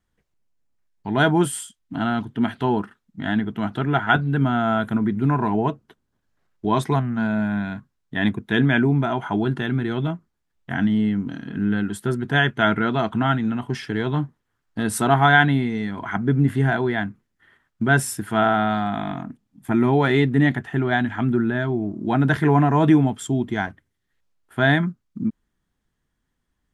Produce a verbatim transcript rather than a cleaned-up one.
والله بص، انا كنت محتار، يعني كنت محتار لحد ما كانوا بيدونا الرغبات. واصلا آه، يعني كنت علمي علوم بقى وحولت علم رياضه. يعني ال- الاستاذ بتاعي بتاع الرياضه اقنعني ان انا اخش رياضه. الصراحه يعني حببني فيها قوي يعني. بس ف فاللي هو ايه، الدنيا كانت حلوه يعني الحمد لله، و... وانا داخل وانا راضي ومبسوط يعني. فاهم.